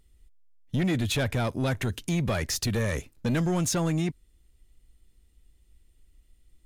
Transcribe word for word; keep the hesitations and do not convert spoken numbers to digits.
You need to check out Lectric E-Bikes today, the number one selling e